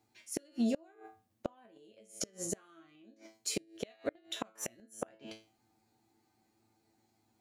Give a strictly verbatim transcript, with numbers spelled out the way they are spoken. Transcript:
So if your body is designed to get rid of toxins by